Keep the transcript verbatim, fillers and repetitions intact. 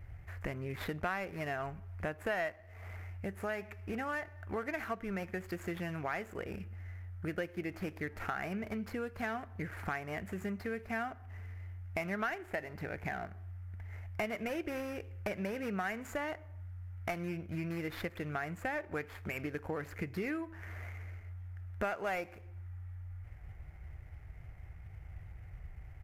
then you should buy it, you know, that's it. It's like, you know what? We're going to help you make this decision wisely. We'd like you to take your time into account, your finances into account, and your mindset into account. And it may be, it may be mindset, and you, you need a shift in mindset, which maybe the course could do. But like,